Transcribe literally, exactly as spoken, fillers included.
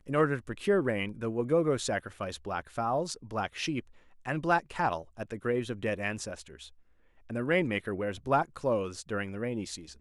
In order to procure rain, the Wagogo sacrificed black fowls, black sheep, and black cattle at the graves of dead ancestors, and the rainmaker wears black clothes during the rainy season.